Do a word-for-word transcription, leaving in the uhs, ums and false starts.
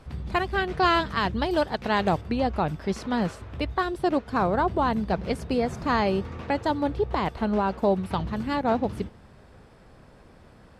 ธนาคารกลางอาจไม่ลดอัตราดอกเบี้ยก่อนคริสต์มาสติดตามสรุปข่าวรอบวันกับ เอส บี เอส ไทยประจำวันที่แปดธันวาคมสองพันห้าร้อยหกสิบ